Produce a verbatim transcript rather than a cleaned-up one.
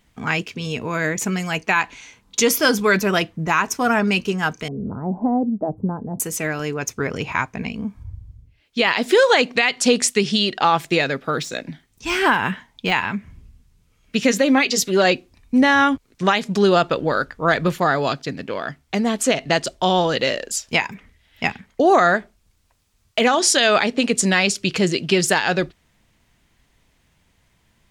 like me or something like that. Just those words are like, that's what I'm making up in my head. That's not necessarily what's really happening. Yeah, I feel like that takes the heat off the other person. Yeah, yeah. Because they might just be like, no, life blew up at work right before I walked in the door. And that's it. That's all it is. Yeah, yeah. Or it also, I think it's nice because it gives that other